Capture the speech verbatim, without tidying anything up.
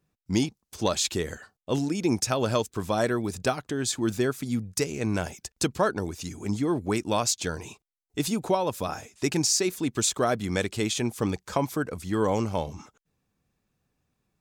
Meet PlushCare, a leading telehealth provider with doctors who are there for you day and night to partner with you in your weight loss journey. If you qualify, they can safely prescribe you medication from the comfort of your own home.